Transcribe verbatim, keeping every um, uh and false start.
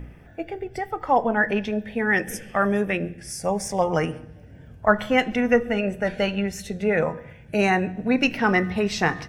It can be difficult when our aging parents are moving so slowly or can't do the things that they used to do, and we become impatient.